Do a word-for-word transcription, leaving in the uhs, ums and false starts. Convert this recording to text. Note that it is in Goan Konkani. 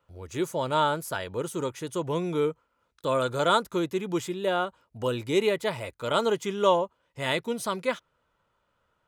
म्हज्या फोनांत सायबर सुरक्षेचो भंग तळघरांत खंय तरी बशिल्ल्या बल्गेरियाच्या हॅकरान रचिल्लो हें आयकून सामकें